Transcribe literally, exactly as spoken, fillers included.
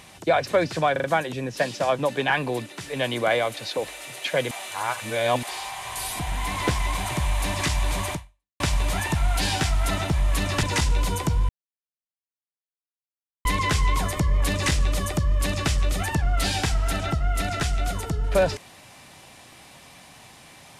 Yeah, I suppose to my advantage in the sense that I've not been angled in any way. I've just sort of treaded my First